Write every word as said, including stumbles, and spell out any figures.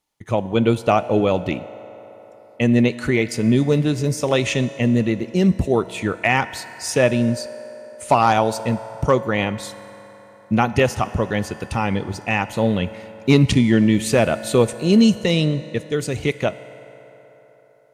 called windows dot O L D. And then it creates a new Windows installation, and then it imports your apps, settings, files, and programs, not desktop programs at the time, it was apps only, into your new setup. So if anything, if there's a hiccup